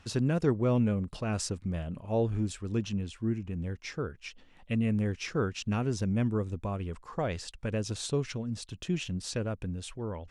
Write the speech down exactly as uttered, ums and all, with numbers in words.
There's another well-known class of men, all whose religion is rooted in their church, and in their church not as a member of the body of Christ, but as a social institution set up in this world.